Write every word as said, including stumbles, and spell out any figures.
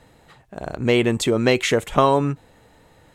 uh, made into a makeshift home.